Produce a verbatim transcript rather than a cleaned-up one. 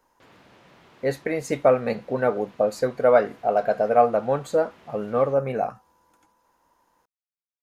És principalment conegut pel seu treball a la catedral de Monza, al nord de Milà.